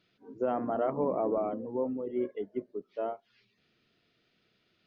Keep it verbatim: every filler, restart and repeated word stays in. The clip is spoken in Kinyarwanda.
nzamaraho abantu bo muri egiputa